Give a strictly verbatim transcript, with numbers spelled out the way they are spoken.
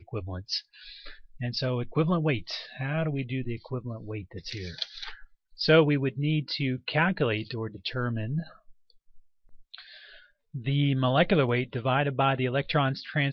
equivalents. And so equivalent weight, how do we do the equivalent weight that's here? So we would need to calculate or determine the molecular weight divided by the electrons trans